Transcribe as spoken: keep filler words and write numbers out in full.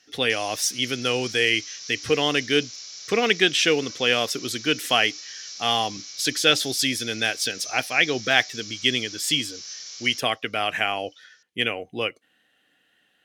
playoffs, even though they they put on a good put on a good show in the playoffs. It was a good fight, um, successful season in that sense. If I go back to the beginning of the season, we talked about how, you know, look,